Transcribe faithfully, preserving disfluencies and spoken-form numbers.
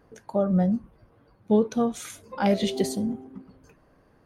Corman, both of Irish descent.